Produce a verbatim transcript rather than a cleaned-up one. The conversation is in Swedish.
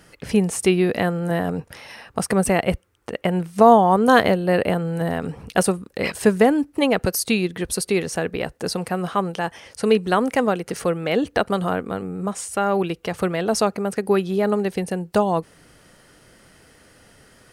finns det ju en, vad ska man säga, ett en vana eller en, alltså förväntningar på ett styrgrupps- och styrelsearbete som kan handla, som ibland kan vara lite formellt, att man har man massa olika formella saker man ska gå igenom. Det finns en dag